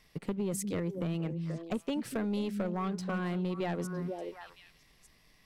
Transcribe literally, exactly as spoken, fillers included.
it could be a scary thing. And I think for me, for a long time, maybe I was